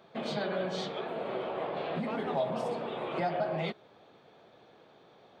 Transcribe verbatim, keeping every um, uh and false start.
Szerős hippikomst, ilyen